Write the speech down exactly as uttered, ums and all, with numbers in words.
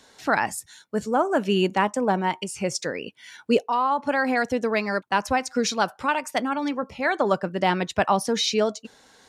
For us, with LolaVie, that dilemma is history. We all put our hair through the ringer. That's why it's crucial to have products that not only repair the look of the damage, but also shield